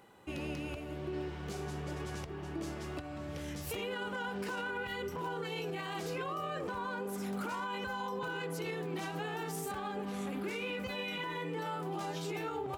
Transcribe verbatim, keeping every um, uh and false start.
Feel the current pulling at your lungs. Cry the words you never sung and grieve the end of what you